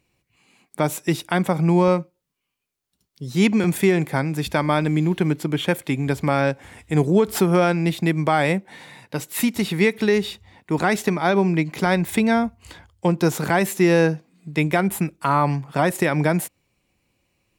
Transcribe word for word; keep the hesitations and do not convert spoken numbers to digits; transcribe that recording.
was ich einfach nur jedem empfehlen kann, sich da mal eine Minute mit zu beschäftigen, das mal in Ruhe zu hören, nicht nebenbei. Das zieht dich wirklich, du reichst dem Album den kleinen Finger und das reißt dir den ganzen Arm, reißt dir am ganzen